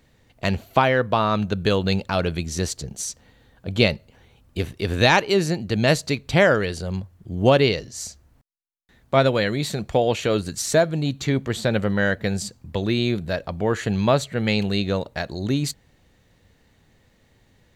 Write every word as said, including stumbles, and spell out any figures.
and firebombed the building out of existence. Again, if if that isn't domestic terrorism, what is? By the way, a recent poll shows that seventy-two percent of Americans believe that abortion must remain legal at least